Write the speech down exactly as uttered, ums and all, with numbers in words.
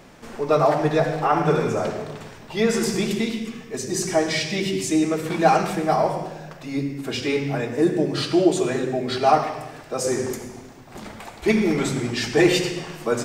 und dann auch mit der anderen Seite. Hier ist es wichtig, es ist kein Stich. Ich sehe immer viele Anfänger auch, die verstehen einen Ellbogenstoß oder Ellbogenschlag, dass sie picken müssen wie ein Specht, weil sie